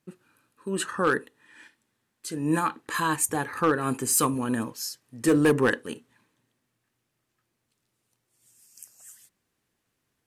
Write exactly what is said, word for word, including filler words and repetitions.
who's hurt to not pass that hurt on to someone else deliberately.